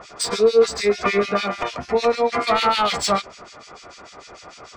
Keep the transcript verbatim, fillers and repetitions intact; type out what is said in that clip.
sucedida por un paso.